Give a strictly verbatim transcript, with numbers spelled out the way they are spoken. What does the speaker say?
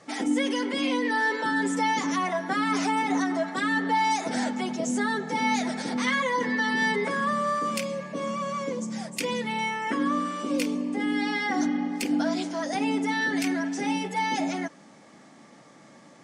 Sick of being the monster out of my head, under my bed. Think you're something out of my nightmares. Standing right there. But if I lay down and I play dead and I